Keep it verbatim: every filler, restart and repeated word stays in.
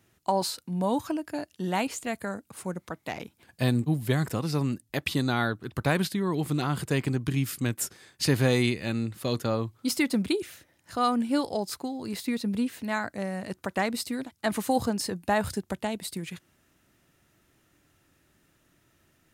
als mogelijke lijsttrekker voor de partij. En hoe werkt dat? Is dat een appje naar het partijbestuur of een aangetekende brief met cv en foto? Je stuurt een brief. Gewoon heel old school. Je stuurt een brief naar uh, het partijbestuur en vervolgens buigt het partijbestuur zich.